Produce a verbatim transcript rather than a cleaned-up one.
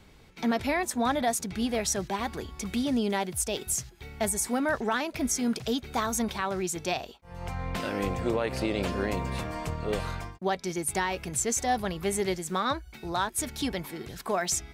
And my parents wanted us to be there so badly, to be in the United States. As a swimmer, Ryan consumed eight thousand calories a day. I mean, who likes eating greens? Ugh. What did his diet consist of when he visited his mom? Lots of Cuban food, of course.